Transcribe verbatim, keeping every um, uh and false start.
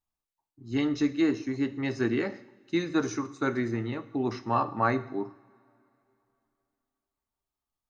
Енчӗке ҫӳхетмесӗрех килтӗр ҫуртсӑррисене пулӑшма май пур.